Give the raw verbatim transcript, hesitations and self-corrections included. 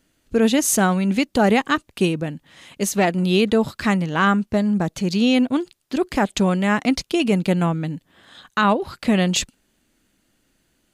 Projeção in Vitória abgeben. Es werden jedoch keine Lampen, Batterien und Druckertoner entgegengenommen. Auch können